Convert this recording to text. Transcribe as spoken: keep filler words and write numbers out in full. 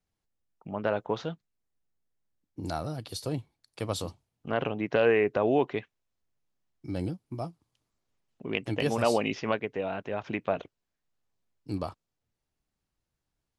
¿Cómo anda la cosa? Nada, aquí estoy. ¿Qué pasó? ¿Una rondita de tabú o qué? Venga, va. Muy bien, te tengo una Empiezas. buenísima que te va, te va a flipar. Va.